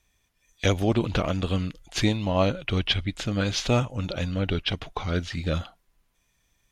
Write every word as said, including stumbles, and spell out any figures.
Er wurde unter anderem zehnmal Deutscher Vizemeister und einmal Deutscher Pokalsieger.